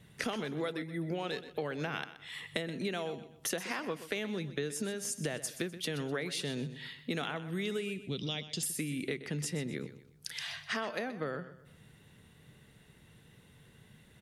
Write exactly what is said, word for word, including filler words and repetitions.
coming whether you want it or not. And, you know, to have a family business that's fifth generation, you know, I really would like to see it continue. However,